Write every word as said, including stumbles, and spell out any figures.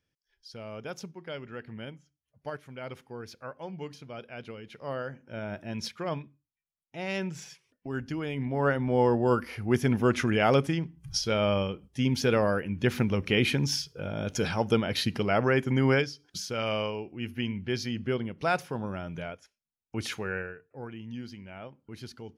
So that's a book I would recommend. Apart from that, of course, our own books about Agile H R uh, and Scrum. And we're doing more and more work within virtual reality. So teams that are in different locations uh, to help them actually collaborate in new ways. So we've been busy building a platform around that, which we're already using now, which is called